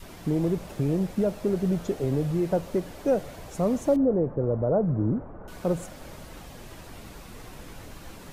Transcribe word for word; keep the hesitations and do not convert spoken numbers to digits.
මේ මොකද කේන්තියක් තුළ තිබිච්ච එනර්ජි එකත් එක්ක සංසන්දනය කරලා බලද්දී අර